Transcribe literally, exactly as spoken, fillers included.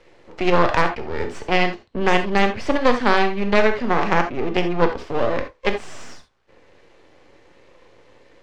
feel afterwards. And ninety-nine percent of the time, you never come out happier than you were before. It's